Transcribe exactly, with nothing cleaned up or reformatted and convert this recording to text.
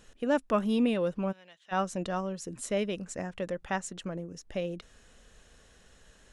He left Bohemia with more than a thousand dollars in savings after their passage money was paid.